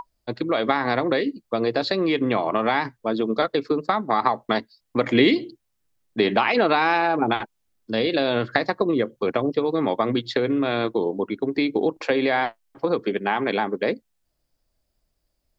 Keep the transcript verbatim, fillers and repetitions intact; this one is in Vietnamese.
Kim loại vàng ở trong đấy, và người ta sẽ nghiền nhỏ nó ra và dùng các cái phương pháp hóa học này, vật lý để đãi nó ra bạn ạ. Đấy là khai thác công nghiệp ở trong chỗ cái mỏ vàng Bình Sơn mà của một cái công ty của Australia phối hợp với Việt Nam để làm được đấy.